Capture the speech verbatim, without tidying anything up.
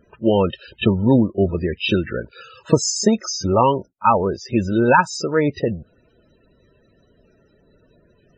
want to rule over their children. For six long hours, his lacerated